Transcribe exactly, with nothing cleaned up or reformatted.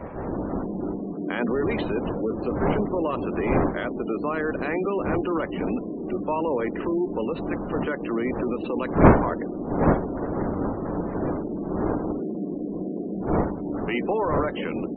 and release it with sufficient velocity at the desired angle and direction to follow a true ballistic trajectory to the selected target. Before erection,